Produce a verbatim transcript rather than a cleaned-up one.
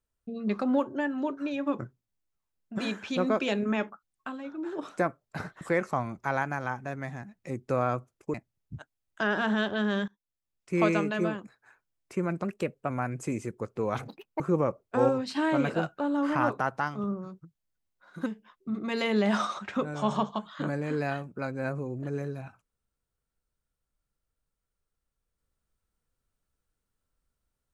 เดี๋ยวก็มุดนั่นมุดนี่แบบดีดพิแล้วก็นเปลี่ยนแมปอะไรก็ไม่รู้ จำเควสของอารานาระได้ไหมฮะไอตัวพูดอ่าอ่าฮะอ่าฮะพที่อจำได้ที่บ้างที่มันต้องเก็บประมาณสี่สิบกว่าตัวก็คือแบบเออโอ้ใช่ตอนนั้นคือแล้วแล้วเราก็หาแบบตาตั้งเออไม่เล่นแล้วถูเอกพออไม่เล่นแล้วเราจะพูดไม่เล่นแล้ว